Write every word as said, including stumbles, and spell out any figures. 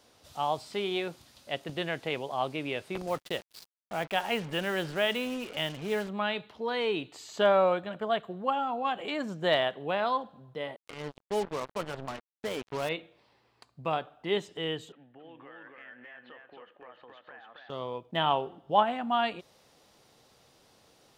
I'll see you at the dinner table. I'll give you a few more tips. All right, guys, dinner is ready, and here's my plate. So you're gonna be like, wow, what is that? Well, that is bulgur. Of course, that's my steak, right? But this is bulgur, and that's, of course, Brussels sprouts. So now, why am I